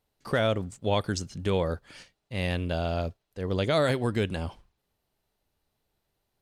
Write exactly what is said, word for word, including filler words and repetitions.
crowd of walkers at the door, and uh, they were like, all right, we're good now.